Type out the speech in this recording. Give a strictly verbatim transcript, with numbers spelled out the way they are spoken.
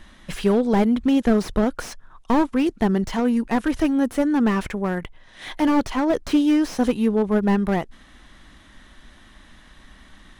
If you'll lend me those books, I'll read them and tell you everything that's in them afterward, and I'll tell it to you so that you will remember it.